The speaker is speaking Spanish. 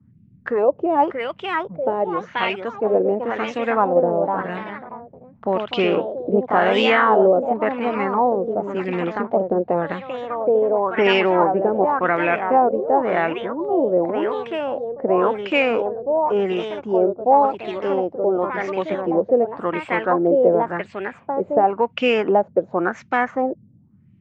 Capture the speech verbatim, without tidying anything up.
Creo que hay Creo que hay varios hábitos que realmente están sobrevalorados, ¿verdad? Porque de cada día lo hacen ver como menos, así, de menos importante, ¿verdad? Pero, digamos, por hablarte ahorita de algo, de uno, creo que el tiempo eh, con los dispositivos electrónicos realmente, ¿verdad? Es algo que las personas pasan